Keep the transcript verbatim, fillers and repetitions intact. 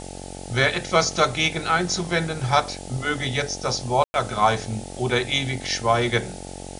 Wer etwas dagegen einzuwenden hat, möge jetzt das Wort ergreifen oder ewig schweigen.